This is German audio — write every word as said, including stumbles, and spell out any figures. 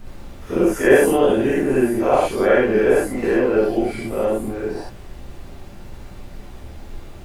Fritz Gessner entwickelte sich rasch zu einem der besten Kenner der tropischen Pflanzenwelt.